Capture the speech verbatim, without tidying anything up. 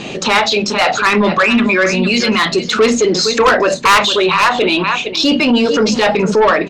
attaching to that primal brain of yours and using that to twist and distort what's actually happening, keeping you from stepping forward,